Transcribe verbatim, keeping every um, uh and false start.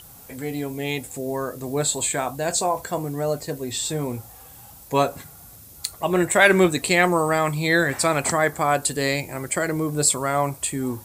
a video made for the whistle shop. That's all coming relatively soon. But I'm going to try to move the camera around here. It's on a tripod today, and I'm going to try to move this around to